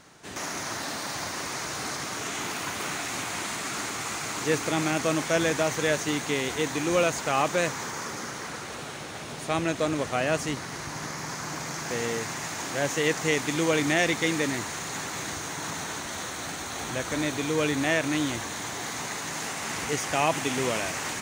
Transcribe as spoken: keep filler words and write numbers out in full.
जिस तरह मैं तुहानू पहले दस रहा सी कि ये दिल्लू वाला स्टाप है, सामने तुहानू विखाया सी। ते वैसे इत्थे दिल्लू वाली नहर ही कहिंदे ने, लेकिन ये दिल्लू वाली नहर नहीं है, ये स्टाप दिल्लू वाला है।